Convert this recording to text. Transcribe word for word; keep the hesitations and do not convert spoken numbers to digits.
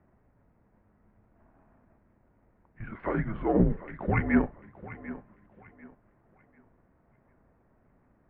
Diese feige Sau, die hol ich mir, die hol ich mir.